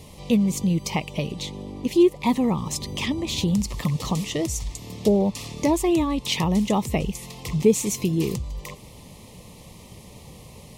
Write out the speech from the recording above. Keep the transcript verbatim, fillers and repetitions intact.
In this new tech age, if you've ever asked, can machines become conscious? Or does A I challenge our faith? This is for you.